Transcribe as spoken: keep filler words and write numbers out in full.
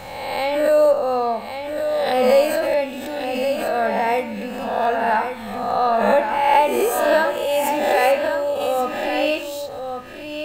and uh, there is a twenty-two he uh, died due to cholera. Uh, but at this young age he tried to uh, create